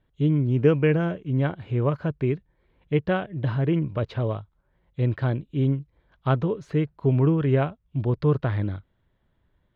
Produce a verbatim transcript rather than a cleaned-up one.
ᱤᱧ ᱧᱤᱫᱟᱹ ᱵᱮᱲᱟ ᱤᱧᱟᱹᱜ ᱦᱮᱣᱟ ᱠᱷᱟᱹᱛᱤᱨ ᱮᱴᱟᱜ ᱰᱟᱦᱟᱨᱤᱧ ᱵᱟᱪᱷᱟᱣᱟ, ᱮᱱᱠᱷᱟᱱ ᱤᱧ ᱟᱫᱚᱜ ᱥᱮ ᱠᱩᱢᱲᱩᱜ ᱨᱮᱭᱟᱜ ᱵᱚᱛᱚᱨ ᱛᱟᱦᱮᱱᱟ ᱾